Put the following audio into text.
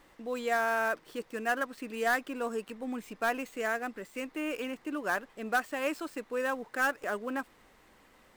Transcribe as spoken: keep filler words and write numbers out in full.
Voy a gestionar la posibilidad que los equipos municipales se hagan presentes en este lugar. En base a eso se pueda buscar alguna